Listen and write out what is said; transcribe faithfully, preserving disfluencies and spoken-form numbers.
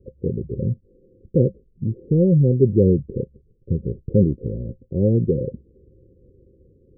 said the girl. But you shall have the jellied pip, because there's plenty to last all day.